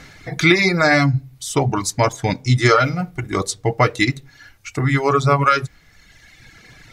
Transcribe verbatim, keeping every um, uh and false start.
Клееная. Собран смартфон идеально. Придется попотеть, чтобы его разобрать.